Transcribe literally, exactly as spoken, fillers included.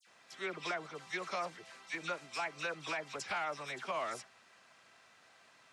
Scared of black because real cars, there's nothing like nothing black but tires on their cars.